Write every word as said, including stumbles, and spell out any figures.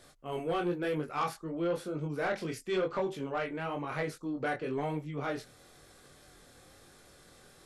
Um, one, his name is Oscar Wilson, who's actually still coaching right now in my high school back at Longview High School.